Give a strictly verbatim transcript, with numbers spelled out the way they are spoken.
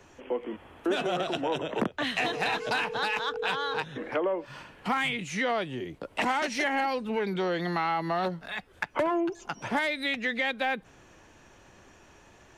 Fucking motherfucker. Hello? Hi, Georgie. How's your health been doing, Mama? Who? Hey, did you get that